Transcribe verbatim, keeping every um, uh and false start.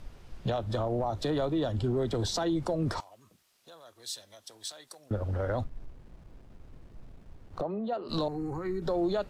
又又或者有啲人叫佢做西宮琴，因為佢成日做西宮娘娘。咁一路去到一